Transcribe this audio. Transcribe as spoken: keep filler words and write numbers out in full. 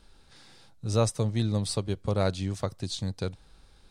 z Aston Villą sobie poradził faktycznie ten